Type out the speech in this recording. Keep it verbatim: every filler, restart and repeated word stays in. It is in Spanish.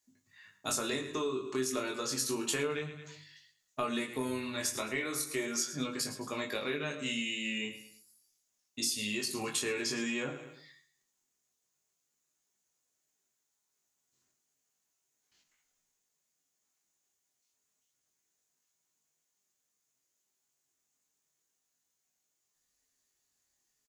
a Salento, pues la verdad sí estuvo chévere. Hablé con extranjeros, que es en lo que se enfoca mi carrera, y, y sí, estuvo chévere ese día.